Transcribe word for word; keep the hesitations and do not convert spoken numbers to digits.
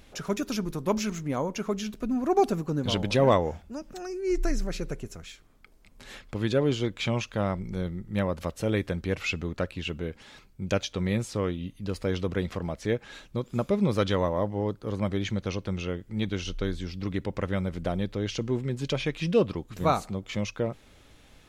Czy chodzi o to, żeby to dobrze brzmiało, czy chodzi, żeby pewną robotę wykonywało? Żeby działało. No, no i to jest właśnie takie coś. Powiedziałeś, że książka miała dwa cele i ten pierwszy był taki, żeby dać to mięso i, i dostajesz dobre informacje. No na pewno zadziałała, bo rozmawialiśmy też o tym, że nie dość, że to jest już drugie poprawione wydanie, to jeszcze był w międzyczasie jakiś dodruk. Dwa. Więc no książka...